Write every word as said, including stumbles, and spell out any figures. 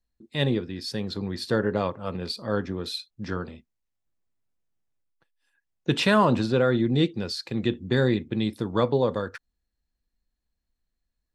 any of these things when we started out on this arduous journey. The challenge is that our uniqueness can get buried beneath the rubble of our